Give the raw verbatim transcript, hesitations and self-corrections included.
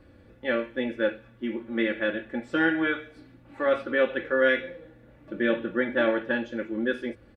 you know, things that he may have had a concern with for us to be able to correct, to be able to bring to our attention if we're missing